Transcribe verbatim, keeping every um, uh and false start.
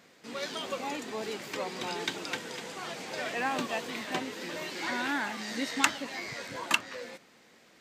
I bought it from uh, around thirteen countries. Ah, this market.